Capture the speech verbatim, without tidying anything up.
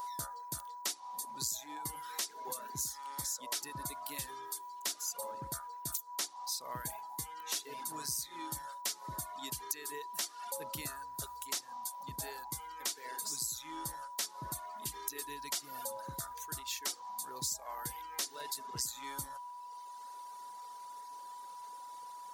It was you, it was. You did it again. Sorry. Sorry. It was you. You did it again. Again. You did. Embarrassed. It was you. You did it again. I'm pretty sure. I'm real sorry. Allegedly. It was you.